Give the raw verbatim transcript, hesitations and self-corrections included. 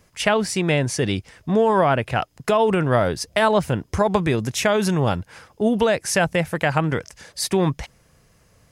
Chelsea, Man City, Moore Ryder Cup, Golden Rose, Elephant, Probabeel, The Chosen One, All Blacks, South Africa hundredth, Storm